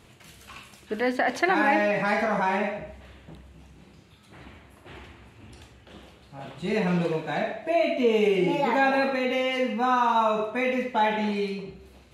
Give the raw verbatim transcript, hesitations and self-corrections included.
तो ड्रेस अच्छा लग रहा है। हाय करो हाय। ये हम लोगों का है patties. Patties wow patties party.